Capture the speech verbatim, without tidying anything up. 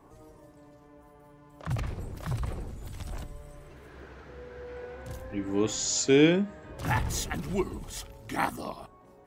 E você... Bats and wolves gather.